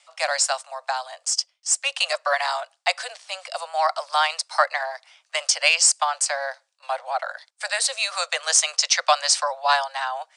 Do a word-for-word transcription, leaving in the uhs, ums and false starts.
get ourselves more balanced. Speaking of burnout, I couldn't think of a more aligned partner than today's sponsor, Mudwater. For those of you who have been listening to Trip on this for a while now,